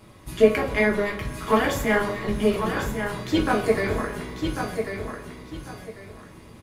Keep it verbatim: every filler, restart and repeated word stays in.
Jacob Airbrick, Connor Snell, and Peyton. Keep up the great work. Keep up the great work. Keep up the great work.